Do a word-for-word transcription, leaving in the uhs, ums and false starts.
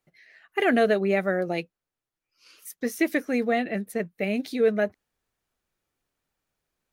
I don't know that we ever, like, specifically went and said thank you and let